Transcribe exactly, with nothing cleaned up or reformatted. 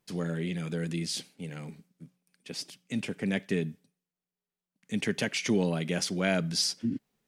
where, you know, there are these, you know, just interconnected, intertextual, I guess, webs